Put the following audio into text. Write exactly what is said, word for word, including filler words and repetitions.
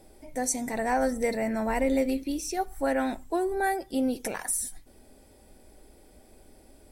Los encargados de renovar el edificio fueron Ullman y Niklas.